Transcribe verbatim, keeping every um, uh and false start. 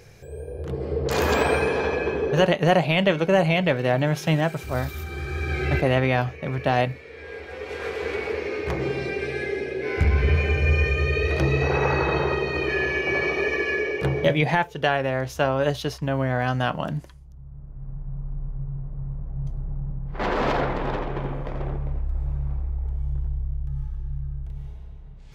Is that a, is that a hand over? Look at that hand over there. I've never seen that before. Okay, there we go. They were died. Yep, you have to die there, so there's just no way around that one.